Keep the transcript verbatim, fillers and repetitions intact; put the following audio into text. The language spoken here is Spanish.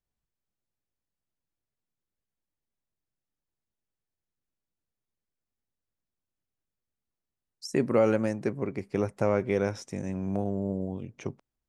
Sí, probablemente porque es que las tabaqueras tienen mucho